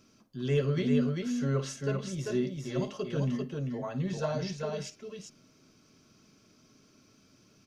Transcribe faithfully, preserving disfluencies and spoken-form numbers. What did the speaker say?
Les ruines, les ruines furent stabilisées et entretenues pour un usage touristique.